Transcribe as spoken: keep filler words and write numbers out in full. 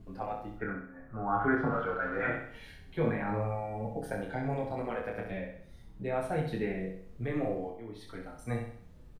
溜まっていってるんで、もう溢れそうな状態で今日ね、あのー、奥さんに買い物を頼まれてて、で朝一でメモを用意してくれたんですね。